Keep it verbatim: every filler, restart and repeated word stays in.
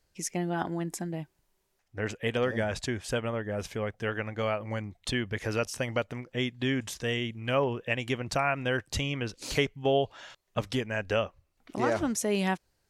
He's going to go out and win Sunday. There's eight other guys, too. Seven other guys feel like they're going to go out and win, too, because that's the thing about them eight dudes. They know any given time their team is capable of getting that dub. A lot yeah. of them say you have